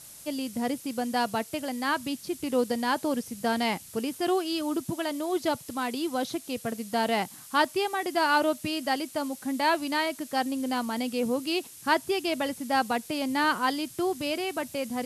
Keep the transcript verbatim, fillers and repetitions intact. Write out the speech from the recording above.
ಧರಿಸಿ ಬಂದ ಬಟ್ಟೆಗಳನ್ನ ಬಿಚ್ಚಿಟ್ಟಿರುವುದನ್ನ ತೋರಿಸಿದ್ದಾನೆ. ಪೊಲೀಸರು ಈ ಉಡುಪುಗಳನ್ನು ಜಪ್ತ್ ಮಾಡಿ ವಶಕ್ಕೆ ಪಡೆದಿದ್ದಾರೆ. ಹತ್ಯೆ ಮಾಡಿದ ಆರೋಪಿ ದಲಿತ ಮುಖಂಡ ವಿನಾಯಕ್ ಕರ್ನಿಂಗ್ನ ಮನೆಗೆ ಹೋಗಿ ಹತ್ಯೆಗೆ ಬಳಸಿದ ಬಟ್ಟೆಯನ್ನ ಅಲ್ಲಿಟ್ಟು ಬೇರೆ ಬಟ್ಟೆ ಧರಿಸಿ